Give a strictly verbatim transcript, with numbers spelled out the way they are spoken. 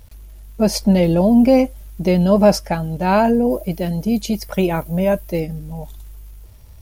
Post nelonge denova skandalo etendiĝis pri armea temo.